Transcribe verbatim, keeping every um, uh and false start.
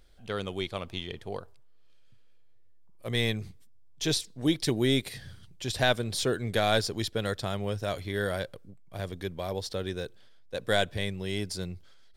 during the week on a P G A Tour? I mean, just week to week, just having certain guys that we spend our time with out here. I I have a good Bible study that, that Brad Payne leads, and